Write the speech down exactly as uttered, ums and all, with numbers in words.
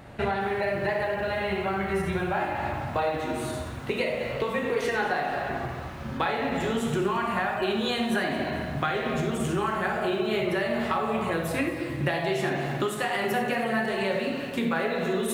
environment and that alkaline environment is given by bile juice. ठीक है, तो फिर क्वेश्चन आता है bile juice do not have any enzyme. Bile juice do not have any enzyme. How it helps in digestion? तो उसका answer क्या रहना चाहिए अभी कि bile juice